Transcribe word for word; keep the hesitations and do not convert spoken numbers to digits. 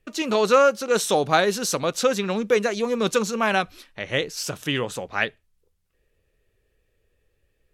进口车这个手牌是什么车型容易被人家用，有没有正式卖呢？嘿嘿 Safiro 手牌。